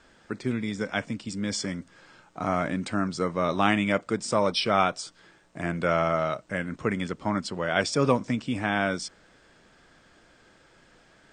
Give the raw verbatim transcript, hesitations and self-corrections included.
opportunities that I think he's missing uh, in terms of uh, lining up good, solid shots and uh, and putting his opponents away. I still don't think he has